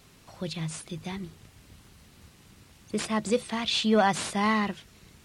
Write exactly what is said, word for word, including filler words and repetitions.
خجسته دمی. ز سبزه فرشی و از سرو